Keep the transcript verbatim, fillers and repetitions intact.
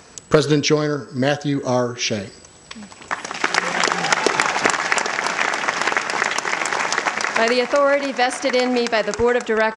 President Joyner, Matthew R. Shea. By the authority vested in me by the Board of Directors